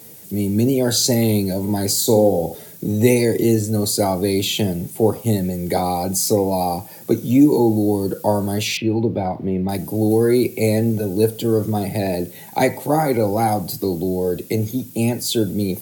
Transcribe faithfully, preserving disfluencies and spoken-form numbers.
I mean, many are saying of my soul, there is no salvation for him in God, Selah. But you, O Lord, are my shield about me, my glory and the lifter of my head. I cried aloud to the Lord, and he answered me